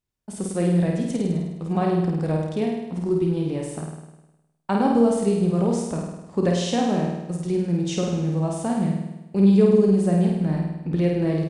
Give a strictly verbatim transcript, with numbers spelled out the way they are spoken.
со своими родителями в маленьком городке в глубине леса. Она была среднего роста, худощавая, с длинными черными волосами, у нее было незаметное, бледное